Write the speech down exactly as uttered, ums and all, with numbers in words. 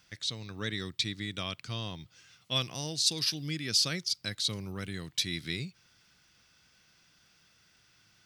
X Zone Radio T V dot com. On all social media sites, X Zone Radio T V.